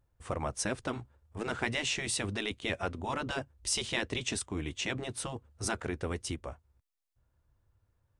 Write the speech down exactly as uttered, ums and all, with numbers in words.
фармацевтом в находящуюся вдалеке от города психиатрическую лечебницу закрытого типа.